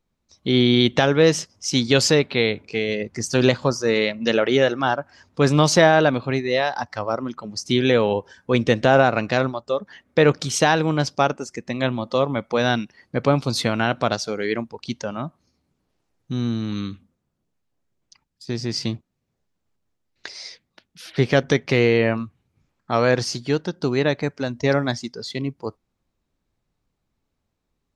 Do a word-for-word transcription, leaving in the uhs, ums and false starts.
Y tal vez si yo sé que, que- que estoy lejos de, de la orilla del mar, pues no sea la mejor idea acabarme el combustible o, o intentar arrancar el motor, pero quizá algunas partes que tenga el motor me puedan, me puedan funcionar para sobrevivir un poquito, ¿no? Mm, sí, sí, sí. Fíjate que, a ver, si yo te tuviera que plantear una situación hipotética,